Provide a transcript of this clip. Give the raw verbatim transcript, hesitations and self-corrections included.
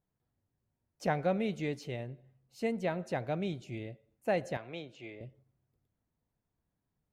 讲个秘诀前，先讲讲个秘诀，再讲秘诀。